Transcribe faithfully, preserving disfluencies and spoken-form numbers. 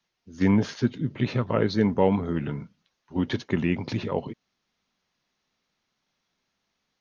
Sie nistet üblicherweise in Baumhöhlen, brütet gelegentlich auch